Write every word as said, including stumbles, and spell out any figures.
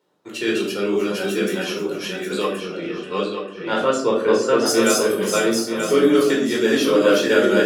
که دچار اورژانسیت نشد انتظار شده نفس با خستت میرفت می‌فرید طوری رو که دیگه بهش عادت شده